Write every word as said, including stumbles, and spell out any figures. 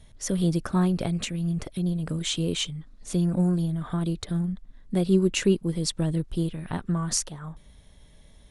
so he declined entering into any negotiation, saying only in a haughty tone that he would treat with his brother Peter at Moscow.